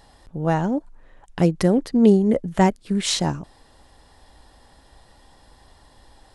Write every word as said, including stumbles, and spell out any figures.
Well, I don't mean that you shall.